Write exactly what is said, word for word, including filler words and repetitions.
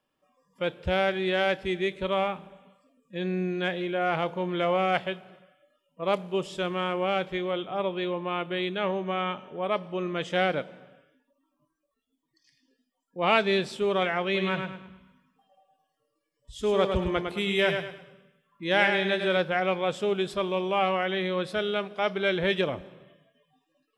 فالتاليات ذكرا إن إلهكم لواحد رب السماوات والأرض وما بينهما ورب المشارق. وهذه السورة العظيمة سورة مكية، يعني نزلت على الرسول صلى الله عليه وسلم قبل الهجرة،